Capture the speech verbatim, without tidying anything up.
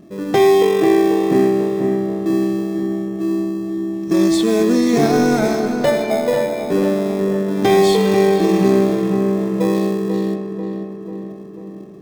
That's where we are.